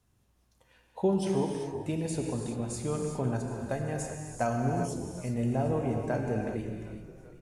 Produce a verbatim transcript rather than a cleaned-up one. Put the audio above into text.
Hunsrück tiene su continuación con las montañas Taunus en el lado oriental del Rin.